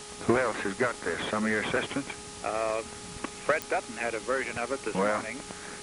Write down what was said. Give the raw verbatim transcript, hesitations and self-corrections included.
Who else has got this? Some of your assistants? Uh, Fred Dutton had a version of it this well, morning.